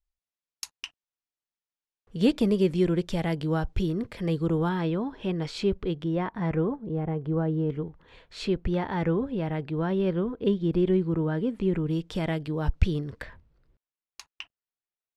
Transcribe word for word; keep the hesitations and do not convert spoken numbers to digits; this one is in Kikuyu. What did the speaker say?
Gĩkĩ nĩ gĩthiũrũrĩ kĩa rangi wa pink na igũrũ wayo hena shape ĩngĩ ya arrow ya rangi wa yellow. Shape ya arrow ya rangi wa yellow ĩigĩrĩirwo igũrũ wa gĩthiũrũrĩ kĩa rangi wa pink.